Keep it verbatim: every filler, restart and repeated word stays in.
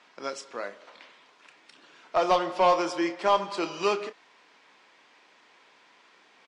Let's pray. Our loving Father, as we come to look